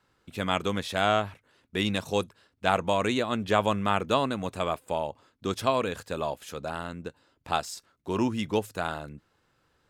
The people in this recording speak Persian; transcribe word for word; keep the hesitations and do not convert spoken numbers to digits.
که مردم شهر بین خود درباره آن جوانمردان متوفا دچار اختلاف شدند، پس گروهی گفتند